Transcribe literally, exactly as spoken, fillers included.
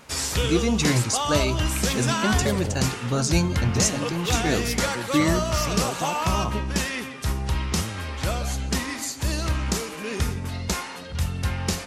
Even during display, there's an intermittent buzzing and dissenting trills that hear C O dot com.